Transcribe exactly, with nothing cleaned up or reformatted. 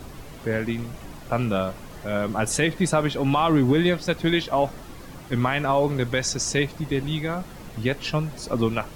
Berlin Thunder. Ähm, als Safeties habe ich Omari Williams natürlich, auch in meinen Augen der beste Safety der Liga. Jetzt schon, also nach